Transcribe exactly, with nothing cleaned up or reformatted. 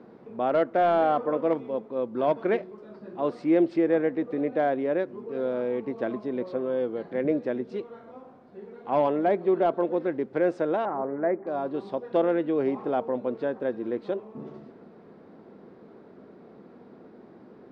बारटा आपणकर ब्लॉक रे आ CMC area रे तीनटा एरिया रे एटी चली इलेक्शन ट्रेनिंग चली अनलाइक जो आपन को डिफरेंस है अनलाइक जो सत्तर रे जो होता पंचायत राज इलेक्शन